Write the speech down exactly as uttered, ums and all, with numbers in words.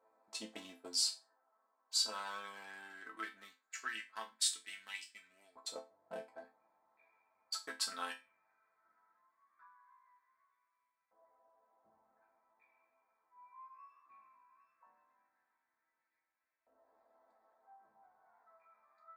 beavers. So we'd need three pumps to be making water. Okay. It's good to know.